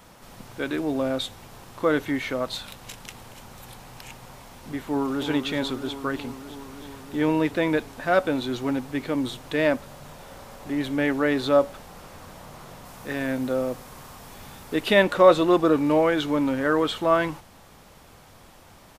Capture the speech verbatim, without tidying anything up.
that it will last quite a few shots before there's any chance of this breaking. The only thing that happens is when it becomes damp, these may raise up, and uh, it can cause a little bit of noise when the arrow is flying.